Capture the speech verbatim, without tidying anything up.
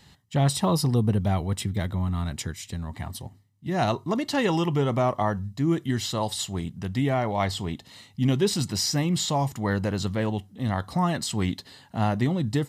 Josh, tell us a little bit about what you've got going on at Church General Council. Yeah, let me tell you a little bit about our do-it-yourself suite, the D I Y suite. You know, this is the same software that is available in our client suite. Uh, the only diff-